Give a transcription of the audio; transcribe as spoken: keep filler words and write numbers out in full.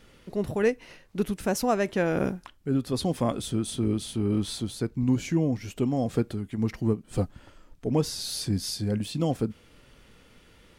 contrôler de toute façon avec euh... mais de toute façon enfin ce, ce, ce, ce, cette notion justement en fait que moi je trouve enfin pour moi c'est, c'est hallucinant en fait